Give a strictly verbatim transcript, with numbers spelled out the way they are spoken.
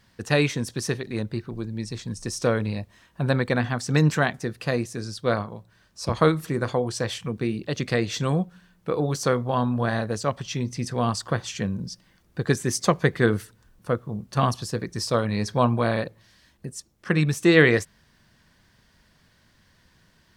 specifically in people with musicians' dystonia. And then we're going to have some interactive cases as well. So hopefully the whole session will be educational, but also one where there's opportunity to ask questions, because this topic of focal task-specific dystonia is one where it's pretty mysterious.